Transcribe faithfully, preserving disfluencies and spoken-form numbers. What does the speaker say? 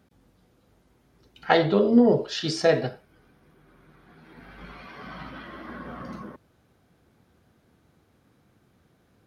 "I don't know," she said.